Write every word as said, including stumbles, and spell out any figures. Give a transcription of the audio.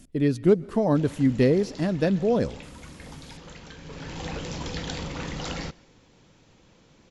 It is good corned a few days and then boiled.